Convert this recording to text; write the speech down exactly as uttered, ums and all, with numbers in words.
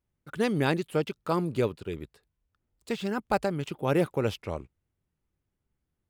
أکھنٕے میانہِ ژۄچہِ كم گیو تر٘ٲوِتھ ؟ ژےٚ چھیہ نا پتاہ مےٚ چھُ واریاہ کۄلسٹرال۔